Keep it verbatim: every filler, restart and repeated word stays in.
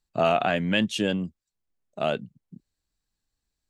Uh, I mention uh,